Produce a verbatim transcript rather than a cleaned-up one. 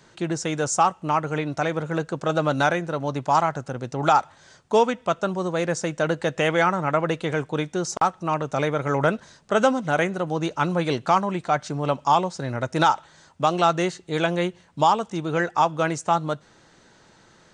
ஒதுக்கீடு செய்த சார்க் நாடுகளின் தலைவர்களுக்கு பிரதமர் நரேந்திர மோடி பாராட்டு தெரிவித்துள்ளார். கோவிட் பத்தொன்பது வைரஸை தடுக்க தேவையான நடவடிக்கைகள் குறித்து சார்க் நாடு தலைவர்களுடன் பிரதமர் நரேந்திர மோடி அண்மையில் காணொலி காட்சி மூலம் ஆலோசனை நடத்தினார். பங்களாதேஷ், இலங்கை, மாலத்தீவுகள், ஆப்கானிஸ்தான் மற்றும்